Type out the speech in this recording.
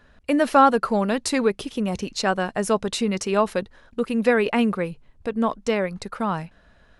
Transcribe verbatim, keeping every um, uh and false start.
In the farther corner, two were kicking at each other as opportunity offered, looking very angry, but not daring to cry.